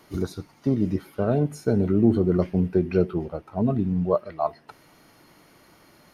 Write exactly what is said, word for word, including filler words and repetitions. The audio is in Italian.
le sottili differenze nell'uso della punteggiatura tra una lingua e l'altra.